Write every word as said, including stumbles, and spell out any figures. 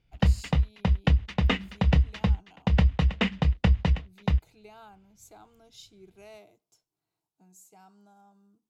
viclean înseamnă și ret, înseamnă